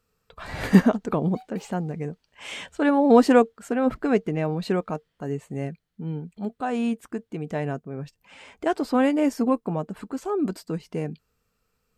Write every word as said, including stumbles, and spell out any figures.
とかとか思ったりしたんだけど、それも面白く、それも含めてね、面白かったですね。うん。もう一回作ってみたいなと思いました。で、あとそれね、すごくまた副産物として、